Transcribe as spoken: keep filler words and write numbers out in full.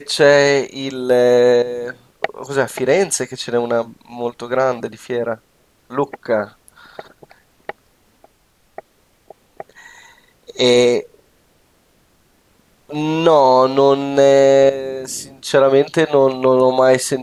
c'è il... eh, cos'è, a Firenze che ce n'è una molto grande di fiera. Lucca. E no, non... eh, sinceramente non, non ho mai sentito